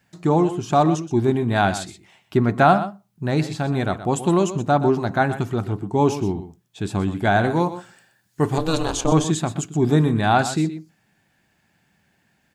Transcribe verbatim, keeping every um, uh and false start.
και όλους τους άλλους που δεν είναι άσοι. Και μετά να είσαι σαν ιεραπόστολος, μετά μπορείς να κάνεις το φιλανθρωπικό σου σε εισαγωγικά έργο, προσπαθώντας να σώσεις αυτούς που δεν είναι άσοι,